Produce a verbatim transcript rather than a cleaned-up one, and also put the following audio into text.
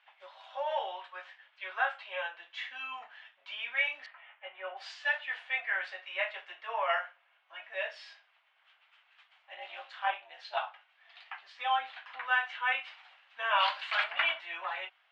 You'll hold with your left hand the two D-rings, and you'll set your fingers at the edge of the door like this, and then you'll tighten this up. You see how I pull that tight? Now, if I need to, I